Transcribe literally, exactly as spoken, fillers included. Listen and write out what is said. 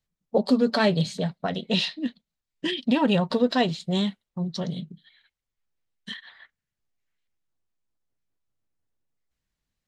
奥深いです、やっぱり。料理は奥深いですね。本当に。